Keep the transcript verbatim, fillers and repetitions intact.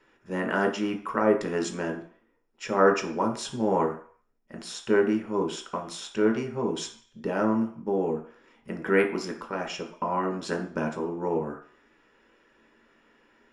Then Ajib cried to his men, "Charge once more," and sturdy host on sturdy host down bore, and great was the clash of arms and battle roar.